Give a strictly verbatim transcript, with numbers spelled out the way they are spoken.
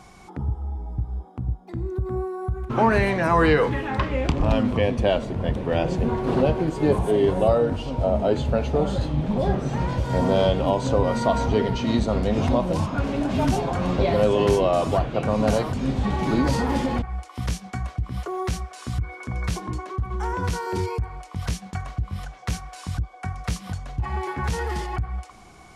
Morning, how are you? Good, how are you? I'm fantastic, thank you for asking. Can I please get a large uh, iced French roast? Of course. And then also a sausage, egg, and cheese on an English muffin? On an English muffin? And yes. Then a little uh, black pepper on that egg, please.